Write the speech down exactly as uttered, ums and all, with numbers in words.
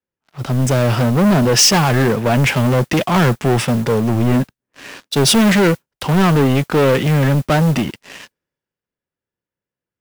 他们在很温暖的夏日完成了第二部分的录音。所以虽然是同样的一个音乐人班底，